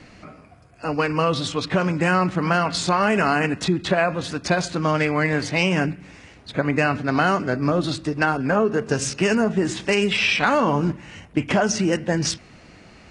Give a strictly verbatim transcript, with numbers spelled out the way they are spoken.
uh, when Moses was coming down from Mount Sinai and the two tablets of the testimony were in his hand, he's coming down from the mountain, that Moses did not know that the skin of his face shone because he had been